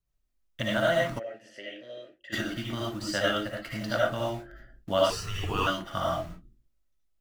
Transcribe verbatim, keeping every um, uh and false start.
And another important staple to the people who settled at Kintampo was the oil palm.